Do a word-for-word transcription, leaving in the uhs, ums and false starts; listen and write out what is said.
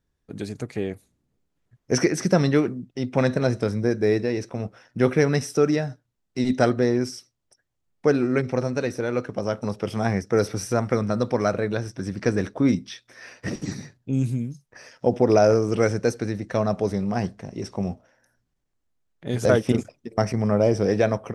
Yo siento que Es que, es que también yo, y ponete en la situación de, de ella, y es como, yo creé una historia y tal vez, pues lo importante de la historia es lo que pasa con los personajes, pero después se están preguntando por las reglas específicas del Quidditch ujú, o por la receta específica de una poción mágica, y es como, el fin exacto. máximo no era eso, ella no,